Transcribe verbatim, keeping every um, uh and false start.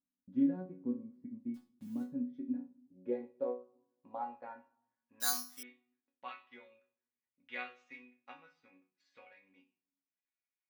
ꯖꯤꯂꯥꯒꯤ ꯀꯣꯅꯨꯡꯁꯤꯡꯗꯤ ꯃꯊꯪꯁꯤꯠꯅ ꯒꯦꯡꯇꯣꯛ, ꯃꯥꯡꯒꯟ, ꯅꯥꯝꯆꯤ, ꯄꯥꯛꯌꯣꯡ, ꯒ꯭ꯌꯥꯜꯁꯤꯡ ꯑꯃꯁꯨꯡ ꯁꯣꯔꯦꯡꯅꯤ꯫